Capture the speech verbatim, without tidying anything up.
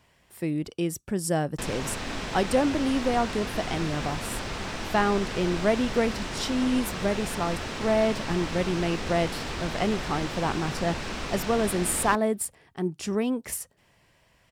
food is preservatives. I don't believe they are good for any of us. Found in ready grated cheese, ready sliced bread, and ready-made bread of any kind for that matter, as well as in salads and drinks.